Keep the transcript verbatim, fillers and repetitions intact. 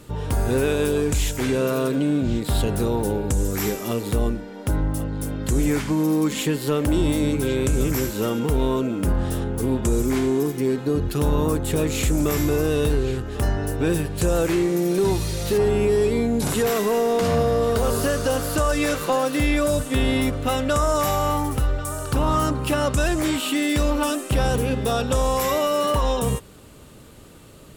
عشق یعنی صدای اذان توی گوش زمین زمان، روبروی دوتا چشممه بهترین نقطه این جهان. واسه دستای خالی و بی پناه تو هم کعبه میشی و هم کربلا.